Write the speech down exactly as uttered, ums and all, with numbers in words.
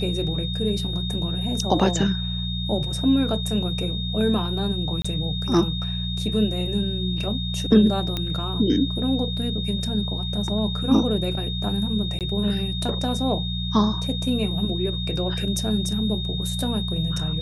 이제 뭐 레크레이션 같은 거를 해서 어, 맞아. 어, 뭐 선물 같은 거 이렇게 얼마 안 하는 거 이제 뭐 어, 그냥 기분 내는 겸 음, 준다던가 음, 그런 것도 해도 괜찮을 것 같아서 그런 어, 거를 내가 일단은 한번 대본을 쫙 짜서 어. 채팅에 한번 올려볼게. 너가 괜찮은지 한번 보고 수정할 거 있는지 알려.